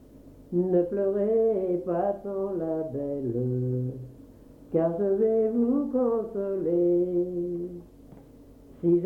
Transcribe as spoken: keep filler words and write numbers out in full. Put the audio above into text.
Ne pleurez pas tant la belle, car je vais vous consoler. Si